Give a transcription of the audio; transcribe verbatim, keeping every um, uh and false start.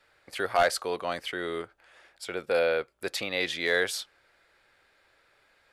through high school, going through sort of the, the teenage years?